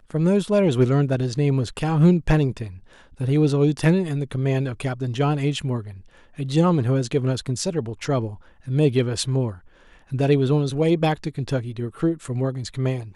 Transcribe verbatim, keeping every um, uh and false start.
From those letters we learned that his name was Calhoun Pennington, that he was a lieutenant in the command of Captain John H. Morgan, a gentleman who has given us considerable trouble and may give us more, and that he was on his way back to Kentucky to recruit for Morgan's command.